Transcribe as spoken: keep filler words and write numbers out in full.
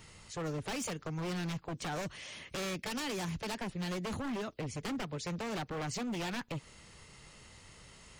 solo de Pfizer, como bien han escuchado. Eh, Canarias espera que a finales de julio el setenta por ciento de la población diana